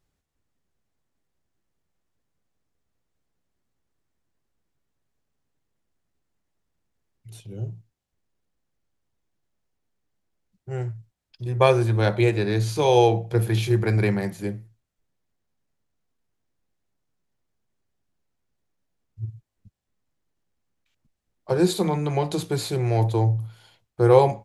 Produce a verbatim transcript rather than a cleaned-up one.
Sì. Mm. Di base si vai a piedi adesso o preferisci prendere i mezzi? Adesso non molto spesso in moto, però